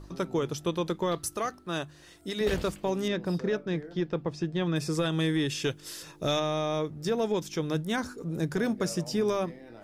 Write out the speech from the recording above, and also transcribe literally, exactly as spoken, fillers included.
такое? Это что-то такое абстрактное? Или это вполне конкретные какие-то повседневные осязаемые вещи? Дело вот в чем. На днях Крым посетила